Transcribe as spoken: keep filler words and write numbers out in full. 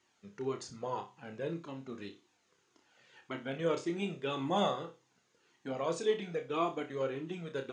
towards ma and then come to re. But when you are singing ga ma, you are oscillating the ga, but you are ending with the